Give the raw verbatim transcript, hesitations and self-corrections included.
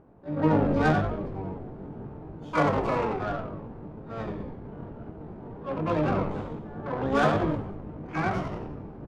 Everybody knows.